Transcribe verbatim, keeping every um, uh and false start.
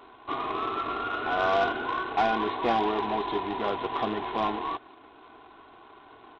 Uh, I understand where most of you guys are coming from.